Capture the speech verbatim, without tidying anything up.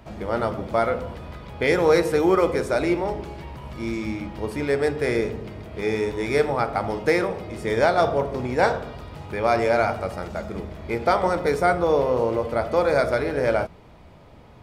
que van a ocupar, pero es seguro que salimos y posiblemente eh, lleguemos hasta Montero, y si se da la oportunidad, se va a llegar hasta Santa Cruz. Estamos empezando los tractores a salir desde las